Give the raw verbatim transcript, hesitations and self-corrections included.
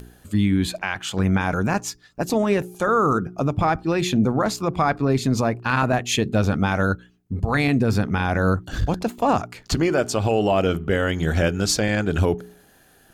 views actually matter. That's that's only a third of the population. The rest of the population is like, ah, that shit doesn't matter. Brand doesn't matter. What the fuck? To me, that's a whole lot of burying your head in the sand and hope